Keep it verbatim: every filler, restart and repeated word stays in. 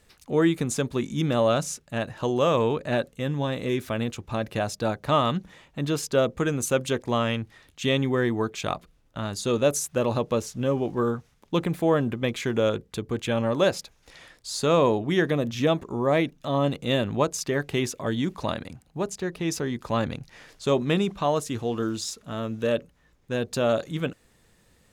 Or you can simply email us at hello at n y a financial podcast dot com and just uh, put in the subject line January Workshop. Uh, so that's that'll help us know what we're looking for and to make sure to, to put you on our list. So we are going to jump right on in. What staircase are you climbing? What staircase are you climbing? So many policyholders um, that that uh, even